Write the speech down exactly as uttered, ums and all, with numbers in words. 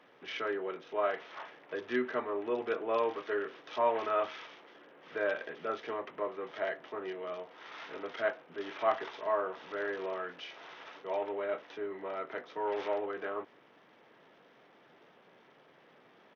to show you what it's like. They do come a little bit low, but they're tall enough that it does come up above the pack plenty well. And the pack, the pockets are very large. Go all the way up to my pectorals, all the way down.